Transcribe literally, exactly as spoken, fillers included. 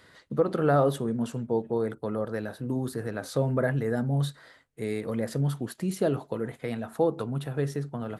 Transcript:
Y por otro lado, subimos un poco el color de las luces, de las sombras, le damos eh, o le hacemos justicia a los colores que hay en la foto. Muchas veces cuando la